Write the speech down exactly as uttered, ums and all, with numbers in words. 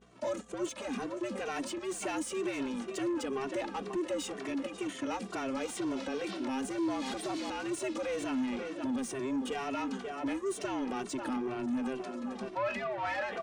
और फौज के हक में कराची में सियासी रैली। चंद जमातें अब भी दहशतगर्दी के खिलाफ कार्रवाई से मुतालिक वाज़ेह मौक़िफ़ अपनाने से गुरेज़ा हैं। मुबस्सिरीन क्या रहा, मैं इस्लामाबाद से कामरान हैदर।